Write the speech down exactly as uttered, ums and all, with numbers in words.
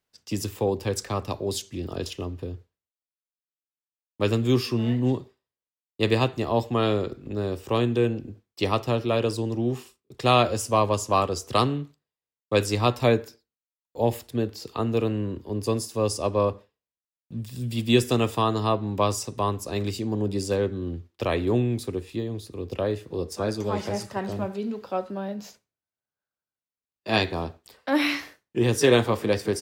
diese Vorurteilskarte ausspielen als Schlampe. Weil dann wirst du nur... Ja, wir hatten ja auch mal eine Freundin, die hat halt leider so einen Ruf. Klar, es war was Wahres dran, weil sie hat halt oft mit anderen und sonst was, aber wie wir es dann erfahren haben, waren es eigentlich immer nur dieselben drei Jungs oder vier Jungs oder drei oder zwei sogar. Boah, ich, ich weiß gar nicht mal, wen du gerade meinst. Ja, egal. Ich erzähle einfach, vielleicht fällt